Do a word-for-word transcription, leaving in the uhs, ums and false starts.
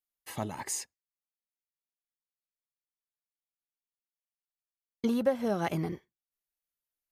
Verlags. Liebe HörerInnen,